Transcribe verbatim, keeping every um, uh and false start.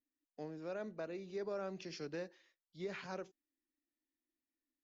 امیدوارم برای یه بارم که شده یه حرف